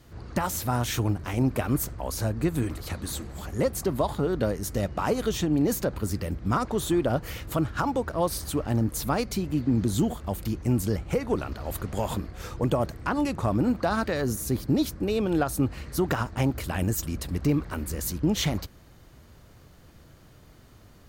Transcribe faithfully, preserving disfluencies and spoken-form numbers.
Das war schon ein ganz außergewöhnlicher Besuch. Letzte Woche, da ist der bayerische Ministerpräsident Markus Söder von Hamburg aus zu einem zweitägigen Besuch auf die Insel Helgoland aufgebrochen. Und dort angekommen, da hat er es sich nicht nehmen lassen, sogar ein kleines Lied mit dem ansässigen Shanty